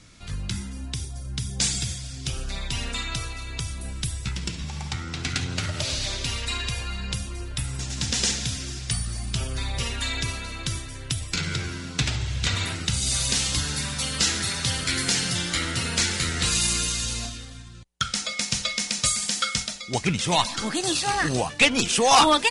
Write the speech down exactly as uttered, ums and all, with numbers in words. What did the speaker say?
我跟你说，我跟你说，我跟你说，我跟